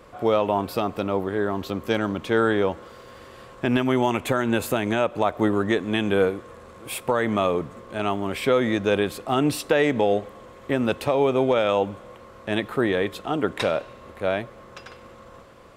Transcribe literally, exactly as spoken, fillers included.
weld on something over here on some thinner material. And then we want to turn this thing up like we were getting into spray mode. And I want to show you that it's unstable in the toe of the weld and it creates undercut, okay?